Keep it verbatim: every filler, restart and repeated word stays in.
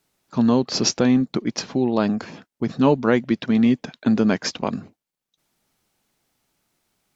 Connotes sustained to its full length, with no break between it and the next one.